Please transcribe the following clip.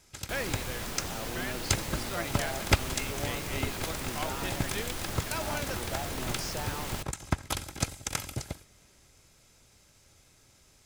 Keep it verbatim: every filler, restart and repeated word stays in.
Hey there, friends. This is Arnie Chapman, a k a. What Politician Do, and I wanted to... sound